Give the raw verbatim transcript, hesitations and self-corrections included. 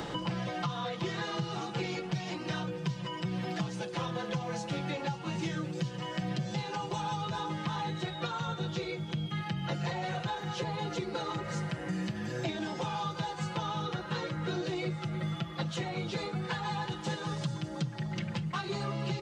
Are you keeping up? 'Cause the Commodore is keeping up with you. In a world of high technology and ever-changing moves. In a world that's full of make-believe and changing attitudes. Are you keeping